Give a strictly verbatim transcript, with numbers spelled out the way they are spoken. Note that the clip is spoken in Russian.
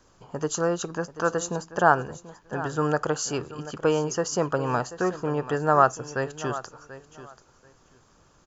Этот человечек достаточно странный, но безумно красивый, и типа я не совсем понимаю, стоит ли мне признаваться в своих чувствах.